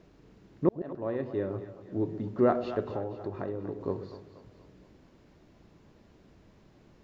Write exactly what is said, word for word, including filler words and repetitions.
No employer here would begrudge the call to hire locals.